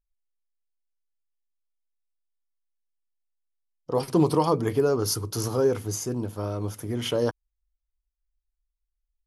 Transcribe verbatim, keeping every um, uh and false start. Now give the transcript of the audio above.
رحت مطروح قبل كده بس كنت صغير في السن فما افتكرش اي.